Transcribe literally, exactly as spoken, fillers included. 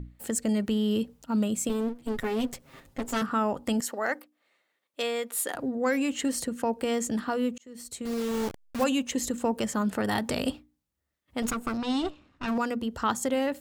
is going to be amazing and great. That's not how things work. It's where you choose to focus and how you choose to, what you choose to focus on for that day. And so for me, I want to be positive.